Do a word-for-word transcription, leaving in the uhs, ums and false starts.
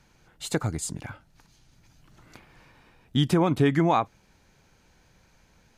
시작하겠습니다. 이태원 대규모 앞